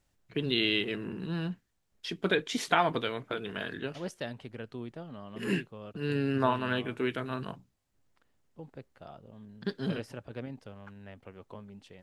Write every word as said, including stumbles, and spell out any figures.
Quindi mm, ci, pote- ci sta, ma potevano fare di meglio. Ma questa è anche gratuita o no? Non mi ricordo. Mm, No, non è Bisogna... gratuita, no, no. Un po' un peccato. non- Per Mm-mm. essere a pagamento non è proprio convincente.